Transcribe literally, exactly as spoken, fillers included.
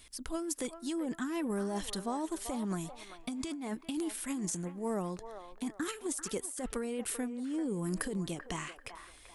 Suppose that you and I were left of all the family and didn't have any friends in the world, and I was to get separated from you and couldn't get back.